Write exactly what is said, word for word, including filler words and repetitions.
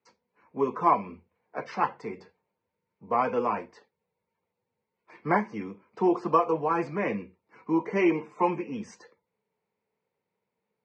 will come attracted by the light. Matthew talks about the wise men who came from the east.